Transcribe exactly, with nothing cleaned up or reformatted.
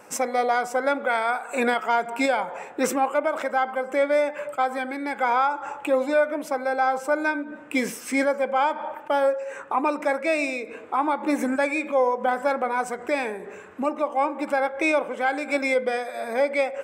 सल्लल्लाहु अलैहि वसल्लम का इनाकाद किया। इस मौके पर खिताब करते हुए काज़ी अमीन ने कहा कि हुज़ूर अकरम सल्लल्लाहु अलैहि वसल्लम की सीरत पाक पर अमल करके ही हम अपनी ज़िंदगी को बेहतर बना सकते हैं। मुल्क कौम की तरक्की और खुशहाली के लिए है कि